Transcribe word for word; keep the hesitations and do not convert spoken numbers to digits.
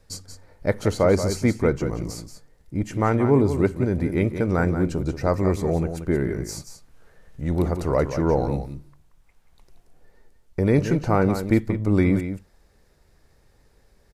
Exercise and sleep regimens. Each manual is written in the ink and language of the traveller's own experience. You will have to write your own. In ancient times, people believed